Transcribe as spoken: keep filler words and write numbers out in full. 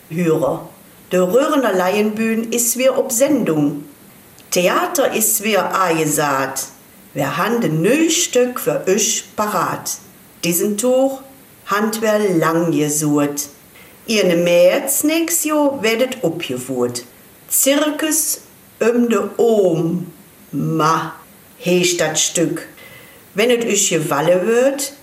Hörer. Der Röhrener Laienbühn ist wir ob Sendung. Theater ist wir angesagt. Wir haben ein neues Stück für euch parat. Diesen Tuch haben wir lang gesucht. Ihr März nächstes Jahr werdet abgeführt. Zirkus um de Ohm. Ma, heißt das Stück. Wenn es euch gefallen wird,